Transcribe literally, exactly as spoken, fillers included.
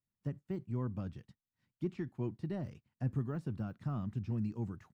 that fit your budget. Get your quote today at Progressive dot com to join the over